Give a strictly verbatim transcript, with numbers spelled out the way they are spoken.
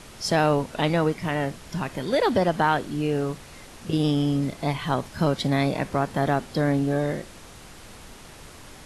So I know we kind of talked a little bit about you being a health coach, and I, I brought that up during your